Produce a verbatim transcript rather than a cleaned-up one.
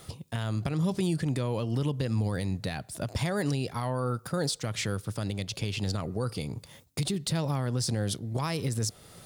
um, but I'm hoping you can go a little bit more in depth. Apparently, our current structure for funding education is not working. Could you tell our listeners, why is this